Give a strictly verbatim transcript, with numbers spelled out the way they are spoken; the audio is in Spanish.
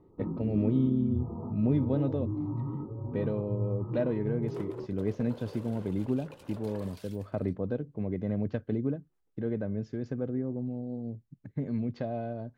Es como muy, muy bueno todo. Pero claro, yo creo que si, si lo hubiesen hecho así como película, tipo, no sé, pues Harry Potter, como que tiene muchas películas, creo que también se hubiese perdido como mucha,